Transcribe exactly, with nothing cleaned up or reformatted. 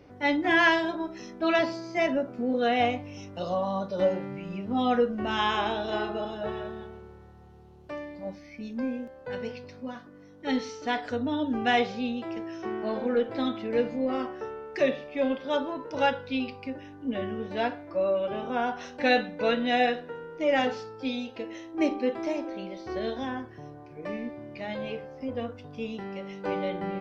Un arbre dont la sève pourrait rendre vivant le marbre. Confiné avec toi, un sacrement magique. Or le temps, tu le vois, question travaux pratiques, ne nous accordera qu'un bonheur élastique. Mais peut-être il sera plus qu'un effet d'optique, une